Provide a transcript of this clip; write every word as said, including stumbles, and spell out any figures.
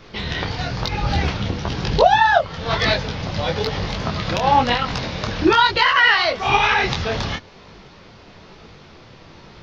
Woo! Come on, guys. Go on now. Come on, guys! Boys!